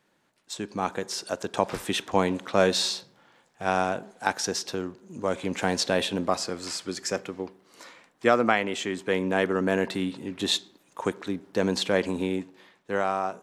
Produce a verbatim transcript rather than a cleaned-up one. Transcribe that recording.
Supermarkets at the top of Fish Point, close, uh, access to Woking train station and bus services was acceptable. The other main issues being neighbour amenity, just quickly demonstrating here, there are